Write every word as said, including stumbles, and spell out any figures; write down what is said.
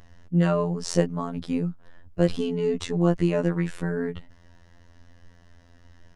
"No," said Montague, but he knew to what the other referred.